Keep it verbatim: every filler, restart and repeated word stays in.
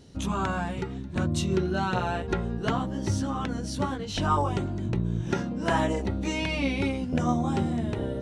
Try not to lie. Love is honest when it's showing. Let it be known.